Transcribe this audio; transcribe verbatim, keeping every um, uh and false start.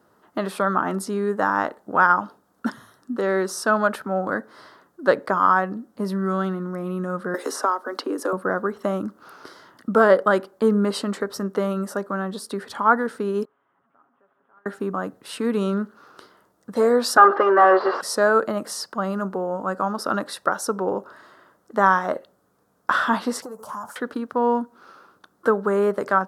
and just reminds you that, wow, there's so much more, that God is ruling and reigning over. His sovereignty is over everything. But like in mission trips and things, like when I just do photography, photography like shooting, there's something that is just so inexplainable, like almost unexpressible, that I just get to capture people the way that God